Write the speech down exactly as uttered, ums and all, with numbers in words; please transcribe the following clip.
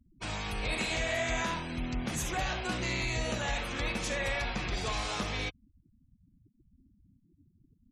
In the air, strapped on the electric chair. You're gonna be